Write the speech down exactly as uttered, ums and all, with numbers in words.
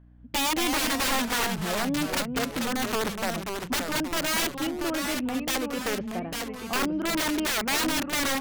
ತಾವೇ ಮಾಡಿದಾಗ ಭಯಂಕರ ಕೆಟ್ಟ ಗುಣ ತೋರಿಸ್ತಾರೆ, ಮತ್ತೊಂಥರ ಕೀಪ್ ಮೆಂಟಾಲಿಟಿ ತೋರಿಸ್ತಾರೆ. ಅಂದ್ರೂ ಮಂದಿ ಅದ ಮಾಡ್ತಾರೆ